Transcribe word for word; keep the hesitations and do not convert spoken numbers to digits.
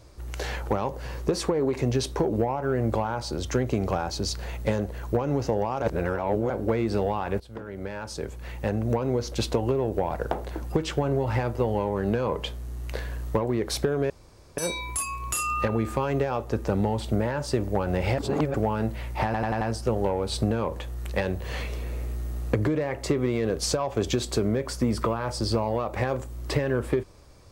Well, this way we can just put water in glasses, drinking glasses, and one with a lot of it weighs a lot, it's very massive, and one with just a little water. Which one will have the lower note? Well, we experiment, and we find out that the most massive one, the heaviest one, has the lowest note. And a good activity in itself is just to mix these glasses all up. Have ten or fifteen